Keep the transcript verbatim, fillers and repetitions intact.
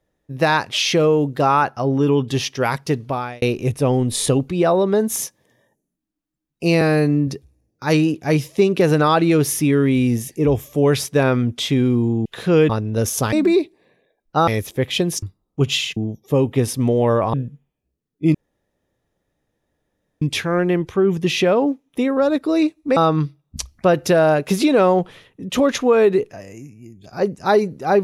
that show got a little distracted by its own soapy elements. And I I think as an audio series, it'll force them to could on the side, maybe uh, science fiction, which focus more on in, in turn improve the show theoretically. Um, but because uh, you know, Torchwood, I I I.